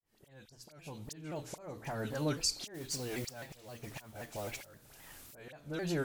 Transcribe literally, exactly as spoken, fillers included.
and it's a special digital photo card that looks curiously exactly like a compact flash card. But yeah, there's your